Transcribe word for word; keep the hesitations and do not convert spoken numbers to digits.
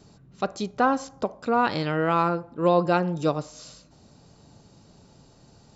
Fajitas Dhokla and Rogan Josh